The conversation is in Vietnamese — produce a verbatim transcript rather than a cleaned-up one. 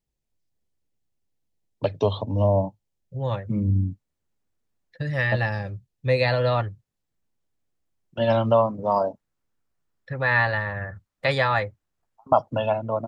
Bạch tuộc khổng lồ. Đúng rồi. Ừm, Thứ hai là Megalodon. Megalodon rồi. Thứ ba là cá voi. Mập Megalodon.